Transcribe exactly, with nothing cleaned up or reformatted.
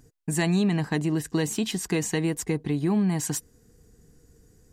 За ними находилась классическая советская приемная со